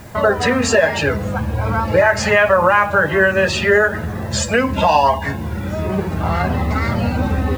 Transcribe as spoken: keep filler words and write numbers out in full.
Number two section. We actually have a rapper here this year, Snoop Hogg.